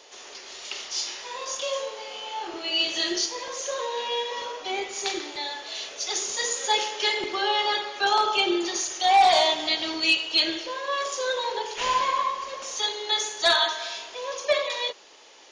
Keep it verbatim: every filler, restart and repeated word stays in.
Just give me a reason, just a little bit's enough. Just a second word I've broken to spend, and we can learn to love again. It's in the stars. It's been